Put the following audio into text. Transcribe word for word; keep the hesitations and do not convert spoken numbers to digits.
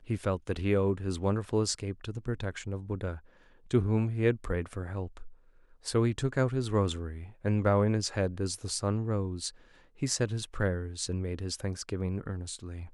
He felt that he owed his wonderful escape to the protection of Buddha, to whom he had prayed for help. So he took out his rosary, and bowing his head as the sun rose, he said his prayers and made his thanksgiving earnestly.